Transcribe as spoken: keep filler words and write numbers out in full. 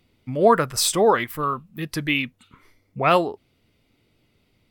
more to the story for it to be well